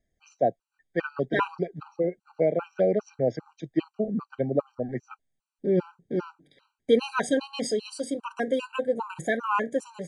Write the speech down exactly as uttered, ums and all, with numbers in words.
Pero te, fue, fue ahora, no hace mucho tiempo, no tenemos la forma. Mm, mm. Tienes razón en eso, y eso es importante, yo creo que comenzar antes de